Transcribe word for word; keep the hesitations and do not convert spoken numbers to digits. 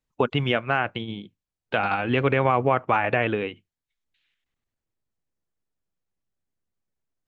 คนที่มีอำนาจนี่จะเรียกได้ว่าวอดวายได้เลย